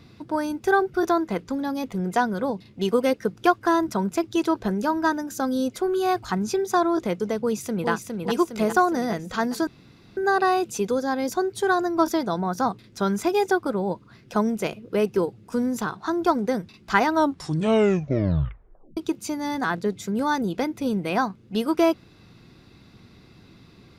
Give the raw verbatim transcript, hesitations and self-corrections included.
후보인 트럼프 전 대통령의 등장으로 미국의 급격한 정책기조 변경 가능성이 초미의 관심사로 대두되고 있습니다. 있습니다. 미국 있습니다. 대선은 있습니다. 단순 한 나라의 지도자를 선출하는 것을 넘어서 전 세계적으로 경제, 외교, 군사, 환경 등 다양한 분야에 끼치는 아주 중요한 이벤트인데요. 미국의